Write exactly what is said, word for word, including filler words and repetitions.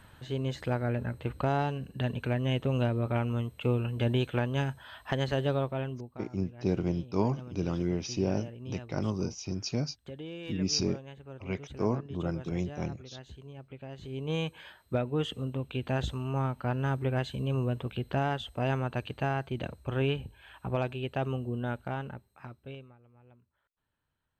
Sini setelah kalian aktifkan dan iklannya itu nggak bakalan muncul. Jadi iklannya hanya saja kalau kalian buka interventor de la Universidad Decano de Ciencias y vice-rector durante veinte años. Aplikasi ini aplikasi ini bagus untuk kita semua karena aplikasi ini membantu kita supaya mata kita tidak perih, apalagi kita menggunakan H P malam-malam.